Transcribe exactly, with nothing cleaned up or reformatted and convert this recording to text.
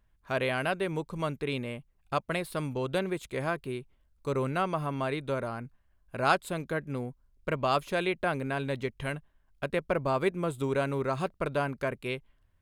ਹਰਿਆਣਾ ਦੇ ਮੁੱਖ ਮੰਤਰੀ ਨੇ ਆਪਣੇ ਸੰਬੋਧਨ ਵਿੱਚ ਕਿਹਾ ਕਿ ਕੋਰੋਨਾ ਮਹਾਮਾਰੀ ਦੌਰਾਨ ਰਾਜ ਸੰਕਟ ਨੂੰ ਪ੍ਰਭਾਵਸ਼ਾਲੀ ਢੰਗ ਨਾਲ ਨਜਿੱਠਣ ਅਤੇ ਪ੍ਰਭਾਵਿਤ ਮਜ਼ਦੂਰਾਂ ਨੂੰ ਰਾਹਤ ਪ੍ਰਦਾਨ ਕਰਕੇ